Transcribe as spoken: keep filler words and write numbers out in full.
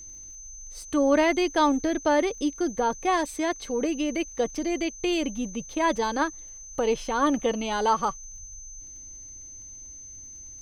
स्टोरै दे काउंटर पर इक गाह्कै आसेआ छोड़े गेदे कचरे दे ढेर गी दिक्खेआ जाना परेशान करने आह्‌ला हा।